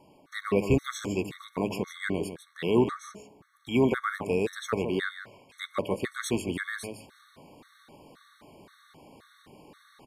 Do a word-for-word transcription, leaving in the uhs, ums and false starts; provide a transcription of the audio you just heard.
creación de ocho millones de euros y un remanente de tesorería de cuatrocientos seis millones.